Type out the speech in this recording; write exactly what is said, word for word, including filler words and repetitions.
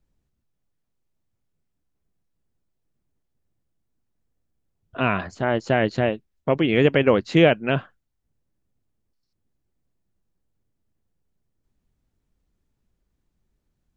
อ่าใช่ใช่ใช่เพราะผู้หญิงก็จะไปโดดเชือดนะ